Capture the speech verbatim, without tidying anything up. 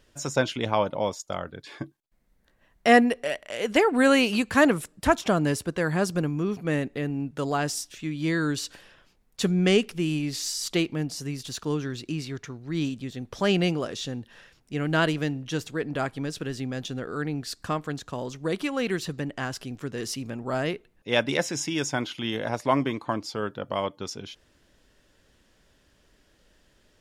That's essentially how it all started. And there really, you kind of touched on this, but there has been a movement in the last few years to make these statements, these disclosures easier to read using plain English and, you know, not even just written documents, but as you mentioned, the earnings conference calls. Regulators have been asking for this even, right? Yeah, the S E C essentially has long been concerned about this issue.